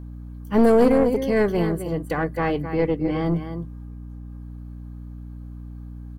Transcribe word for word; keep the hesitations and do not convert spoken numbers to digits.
And the leader of the caravan said, a dark-eyed, bearded man,